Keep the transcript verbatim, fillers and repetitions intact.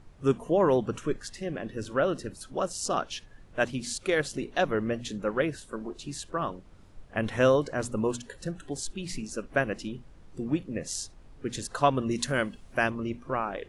The quarrel betwixt him and his relatives was such that he scarcely ever mentioned the race from which he sprung, and held as the most contemptible species of vanity the weakness which is commonly termed family pride.